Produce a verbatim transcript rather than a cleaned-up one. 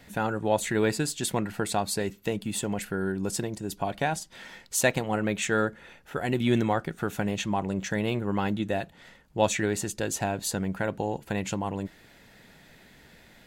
founder of Wall Street Oasis. Just wanted to first off say thank you so much for listening to this podcast. Second, wanted to make sure for any of you in the market for financial modeling training, remind you that Wall Street Oasis does have some incredible financial modeling